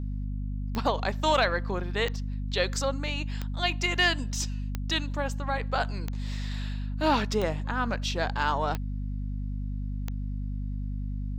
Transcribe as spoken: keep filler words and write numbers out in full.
Well, I thought I recorded it. Joke's on me. I didn't. Didn't press the right button. Oh dear, amateur hour.